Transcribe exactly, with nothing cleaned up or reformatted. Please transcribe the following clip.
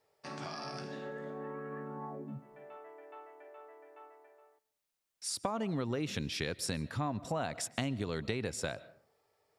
Spotting relationships in complex Angular dataset.